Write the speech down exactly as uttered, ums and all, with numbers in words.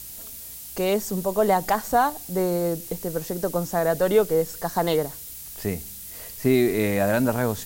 que es un poco la casa de este proyecto consagratorio que es Caja Negra. Sí, sí, eh, a grandes rasgos